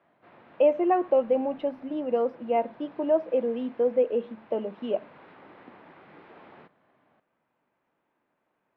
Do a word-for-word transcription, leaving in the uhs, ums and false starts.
Es el autor de muchos libros y artículos eruditos de egiptología.